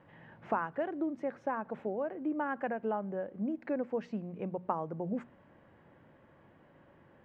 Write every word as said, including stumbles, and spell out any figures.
Vaker doen zich zaken voor die maken dat landen niet kunnen voorzien in bepaalde behoeften.